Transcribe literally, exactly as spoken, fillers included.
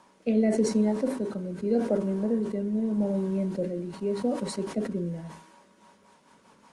El asesinato fue cometido por miembros de un nuevo movimiento religioso o secta criminal.